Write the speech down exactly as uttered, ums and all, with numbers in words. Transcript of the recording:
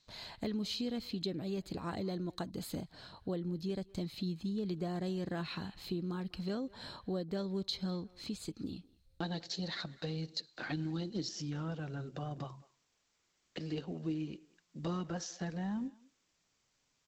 المشيرة في جمعية العائلة المقدسة والمديرة التنفيذية لداري الراحة في ماركفيل ودلويتش هيل في سيدني. أنا كتير حبيت عنوان الزيارة للبابا اللي هو بابا السلام